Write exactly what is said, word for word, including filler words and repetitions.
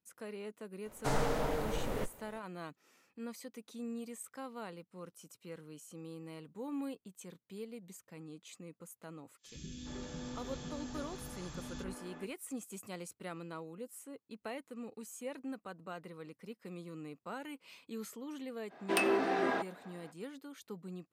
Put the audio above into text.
Скорее отогреться в пуще ресторана, но все-таки не рисковали портить первые семейные альбомы и терпели бесконечные постановки. А вот толпы родственников и друзей греться не стеснялись прямо на улице, и поэтому усердно подбадривали криками юные пары и услужливо отнимали верхнюю одежду, чтобы не